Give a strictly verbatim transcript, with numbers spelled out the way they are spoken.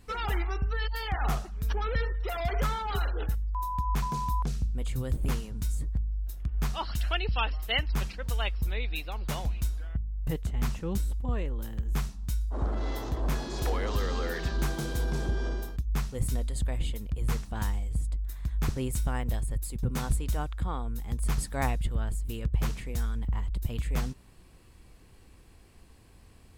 Not even there! What is going on? Mature themes. Oh, twenty-five cents for Triple X movies, I'm going. Potential spoilers. Spoiler alert. Listener discretion is advised. Please find us at supermarcy dot com and subscribe to us via Patreon at Patreon.